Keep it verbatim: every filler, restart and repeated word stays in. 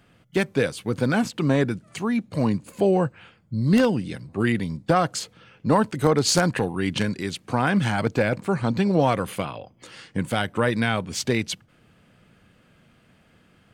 Get this, with an estimated three point four million breeding ducks, North Dakota's central region is prime habitat for hunting waterfowl. In fact, right now, the state's